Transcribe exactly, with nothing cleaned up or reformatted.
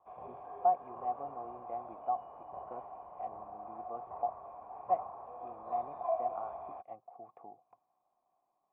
Despite you never knowing them without whiskers and liver spots, fat in many of them are hip and cool too.